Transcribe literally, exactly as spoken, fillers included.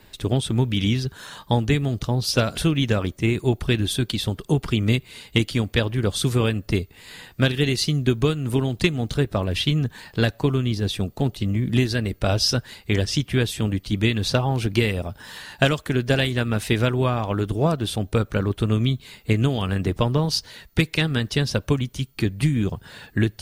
se mobilise en démontrant sa solidarité auprès de ceux qui sont opprimés et qui ont perdu leur souveraineté. Malgré les signes de bonne volonté montrés par la Chine, la colonisation continue, les années passent et la situation du Tibet ne s'arrange guère. Alors que le Dalai Lama fait valoir le droit de son peuple à l'autonomie et non à l'indépendance, Pékin maintient sa politique dure. Le